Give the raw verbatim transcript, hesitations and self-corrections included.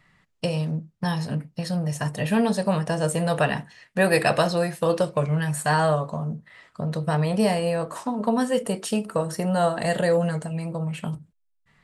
Eh, nada, es un, es un desastre. Yo no sé cómo estás haciendo para. Veo que capaz subís fotos con un asado con, con tu familia y digo, ¿cómo, cómo hace este chico siendo R uno también como yo?